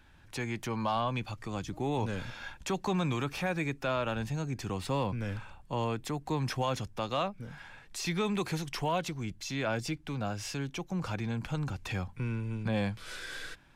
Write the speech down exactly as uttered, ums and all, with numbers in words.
저기 좀 마음이 바뀌어가지고 네. 조금은 노력해야 되겠다라는 생각이 들어서 네. 어, 조금 좋아졌다가 네. 지금도 계속 좋아지고 있지 아직도 낯을 조금 가리는 편 같아요. 음. 네.